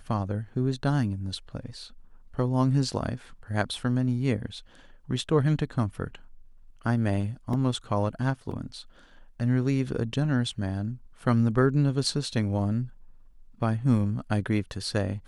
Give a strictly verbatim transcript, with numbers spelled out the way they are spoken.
Father, who is dying in this place. Prolong his life, perhaps for many years. Restore him to comfort. I may almost call it affluence, and relieve a generous man from the burden of assisting one by whom, I grieve to say,